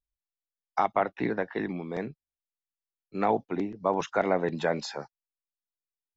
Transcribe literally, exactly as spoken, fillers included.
A partir d'aquell moment, Naupli va buscar la venjança.